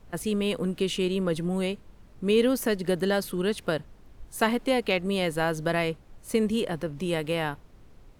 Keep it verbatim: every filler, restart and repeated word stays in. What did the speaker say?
अस्सी में उनके शेरी मजमूए मेरो सज गदला सूरज पर साहित्य अकेडमी एजाज़ बराए सिंधी अदब दिया गया।